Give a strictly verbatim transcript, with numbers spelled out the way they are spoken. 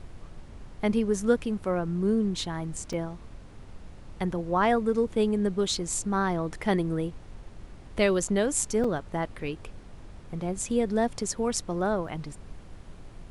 And he was looking for a moonshine still. And the wild little thing in the bushes smiled cunningly. There was no still up that creek, and as he had left his horse below and his